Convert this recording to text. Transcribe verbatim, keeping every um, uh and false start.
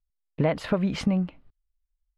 Landsforvisning